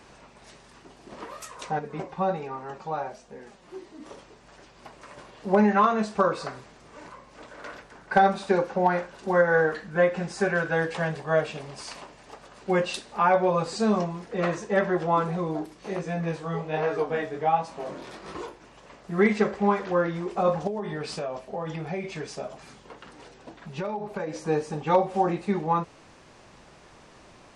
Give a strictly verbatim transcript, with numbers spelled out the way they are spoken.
Trying to be punny on our class there. When an honest person comes to a point where they consider their transgressions, which I will assume is everyone who is in this room that has obeyed the gospel, you reach a point where you abhor yourself or you hate yourself. Job faced this in Job forty-two, one.